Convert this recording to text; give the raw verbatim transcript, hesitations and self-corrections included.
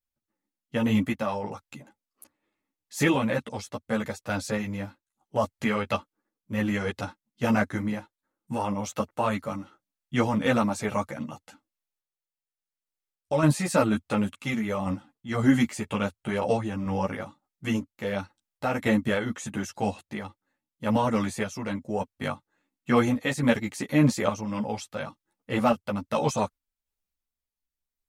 Ja niin pitää ollakin. Silloin et osta pelkästään seiniä, lattioita, neliöitä ja näkymiä, vaan ostat paikan, johon elämäsi rakennat. Olen sisällyttänyt kirjaan jo hyviksi todettuja ohjenuoria, vinkkejä, tärkeimpiä yksityiskohtia ja mahdollisia sudenkuoppia, joihin esimerkiksi ensiasunnon ostaja ei välttämättä osaa